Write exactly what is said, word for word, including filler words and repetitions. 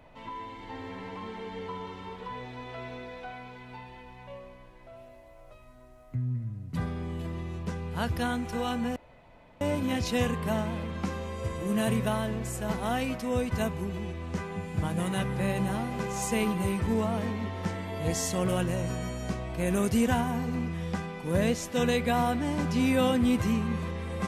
Accanto a me vieni a cercare una rivalsa ai tuoi tabù, ma non appena sei nei guai è solo a lei che lo dirai, questo legame di ogni dì